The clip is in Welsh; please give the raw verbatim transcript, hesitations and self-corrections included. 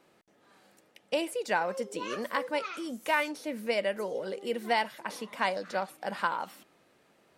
Es I draw at y dyn ac mae ugain llyfr ar ôl i'r ferch allu cael dros yr haf.